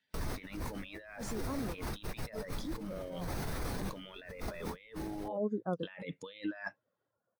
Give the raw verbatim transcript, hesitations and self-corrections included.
tienen comidas eh, típicas de aquí como, como la arepa de huevo, la arepuela,